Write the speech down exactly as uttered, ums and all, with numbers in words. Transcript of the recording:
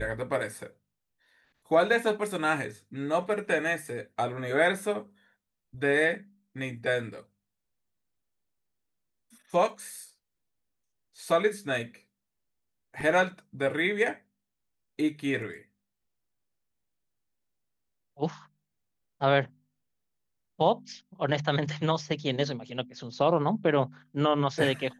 ¿Qué te parece? ¿Cuál de estos personajes no pertenece al universo de Nintendo? Fox, Solid Snake, Geralt de Rivia y Kirby. Uf, a ver, Pops, honestamente no sé quién es, imagino que es un zorro, ¿no? Pero no, no sé de qué